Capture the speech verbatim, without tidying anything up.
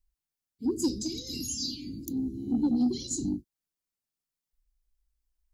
很紧张啊，不过没关系。